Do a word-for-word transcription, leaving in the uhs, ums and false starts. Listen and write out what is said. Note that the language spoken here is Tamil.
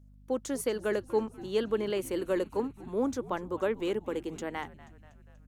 புற்று செல்களுக்கும் இயல்புநிலை செல்களுக்கும் மூன்று பண்புகள் வேறுபடுகின்றன.